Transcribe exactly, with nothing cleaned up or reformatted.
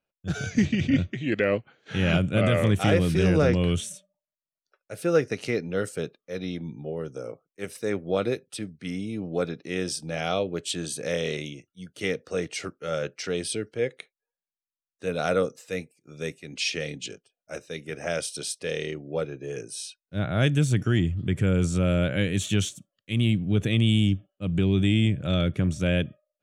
You know? Yeah, I definitely feel uh, it feel there like, the most. I feel like they can't nerf it anymore, though. If they want it to be what it is now, which is a you can't play tr uh, Tracer pick, then I don't think they can change it. I think it has to stay what it is. I disagree because uh, it's just any with any ability uh, comes that